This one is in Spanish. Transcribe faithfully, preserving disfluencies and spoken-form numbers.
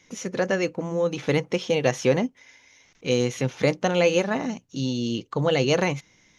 Se trata de cómo diferentes generaciones eh, se enfrentan a la guerra y cómo la guerra en